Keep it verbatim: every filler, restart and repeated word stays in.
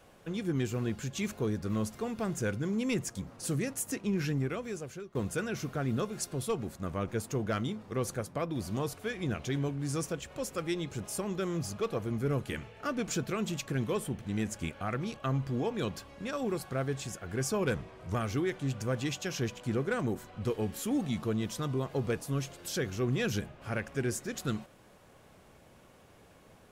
wymierzonej przeciwko jednostkom pancernym niemieckim. Sowieccy inżynierowie za wszelką cenę szukali nowych sposobów na walkę z czołgami. Rozkaz padł z Moskwy, inaczej mogli zostać postawieni przed sądem z gotowym wyrokiem. Aby przetrącić kręgosłup niemieckiej armii, ampułomiot miał rozprawiać się z agresorem. Ważył jakieś dwadzieścia sześć kilogramów. Do obsługi konieczna była obecność trzech żołnierzy. Charakterystycznym